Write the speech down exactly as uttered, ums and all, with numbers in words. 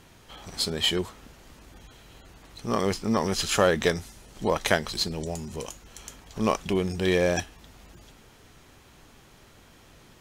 That's an issue. So I'm not going to, I'm not going to try again. Well, I can because it's in a one, but I'm not doing the uh,